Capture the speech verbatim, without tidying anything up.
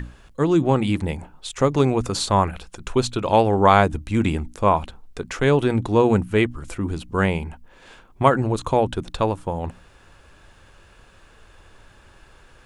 Early one evening, struggling with a sonnet that twisted all awry the beauty and thought that trailed in glow and vapor through his brain, Martin was called to the telephone.